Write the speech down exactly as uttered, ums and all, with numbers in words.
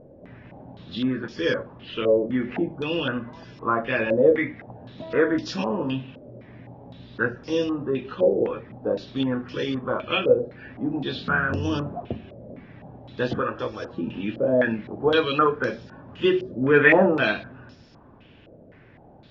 G is the fifth. So you keep going like that, and every every tone that's in the chord that's being played by others, you can just find one. That's what I'm talking about teaching. You find whatever note that fits within that.